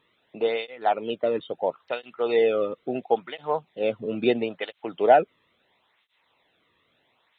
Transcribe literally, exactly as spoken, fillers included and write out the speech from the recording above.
de la Ermita del Socorro. Está dentro de un complejo, es un bien de interés cultural.